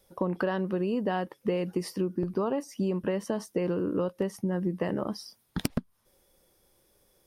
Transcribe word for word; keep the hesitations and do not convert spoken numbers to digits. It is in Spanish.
con gran variedad de distribuidores y empresas de lotes navideños.